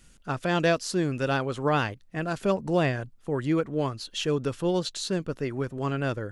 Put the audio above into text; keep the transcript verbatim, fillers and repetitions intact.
I found out soon that I was right, and I felt glad, for you at once showed the fullest sympathy with one another.